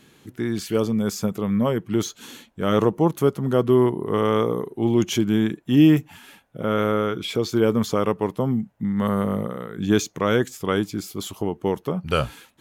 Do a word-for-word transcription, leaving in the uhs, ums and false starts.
связанные с центром. Ну и плюс и аэропорт в этом году э, улучшили. И э, сейчас рядом с аэропортом э, есть проект строительства сухого порта. Да.